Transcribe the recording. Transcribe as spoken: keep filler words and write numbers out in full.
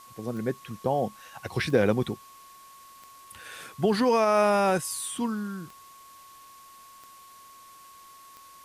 Pas besoin de le mettre tout le temps accroché derrière la moto. Bonjour à Soul...